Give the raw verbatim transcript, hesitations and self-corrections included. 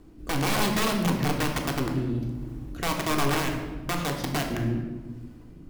ก่อนหน้านี้ก็เห็นทำตัวปกติดีครอบครัวเราว่าว่าเขาคิดแบบนั้น